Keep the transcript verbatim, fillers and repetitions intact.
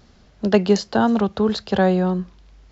дагестан рутульский район